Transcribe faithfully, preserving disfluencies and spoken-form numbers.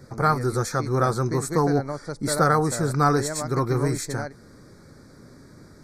Naprawdę zasiadły razem do stołu i starały się znaleźć drogę wyjścia.